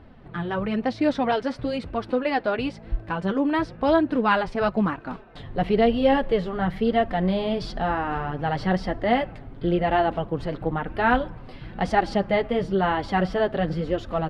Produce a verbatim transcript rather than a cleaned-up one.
en l'orientació sobre els estudis postobligatoris que els alumnes poden trobar a la seva comarca. La Fira Guiat és una fira que neix de la xarxa T E T, liderada pel Consell Comarcal. La xarxa T E T és la xarxa de transició escola